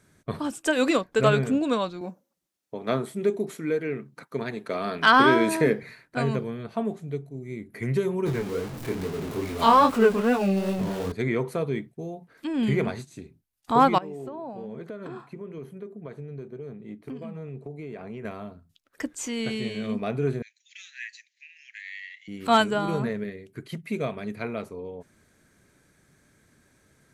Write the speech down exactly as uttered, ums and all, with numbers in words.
아 진짜 여긴 어때? 나 여기 나는 궁금해가지고. 어 나는 순댓국 순례를 가끔 하니깐 그래 아. 이제 다니다 어. 보면 함흥 순댓국이 굉장히 오래된 거야 된 데거든 거기가. 아 그래, 그래? 어. 어 되게 역사도 있고 되게 음. 맛있지. 아 거기도 맛있어? 어 일단은 기본적으로 순댓국 맛있는 데들은 이 음음. 들어가는 고기의 양이나 사실 어 그치. 만들어지는 우려내진 국물의 이 그 맞아. 우려냄의 그 깊이가 많이 달라서